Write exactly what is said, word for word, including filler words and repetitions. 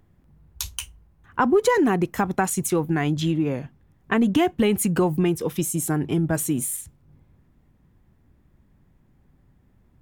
Abuja na the capital city of Nigeria and e get plenty government offices and embassies.